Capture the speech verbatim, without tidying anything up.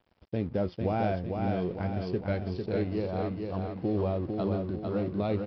I think that's why, that's why you know, I can sit back and say, yeah, I'm, I'm cool. I, I lived a great life.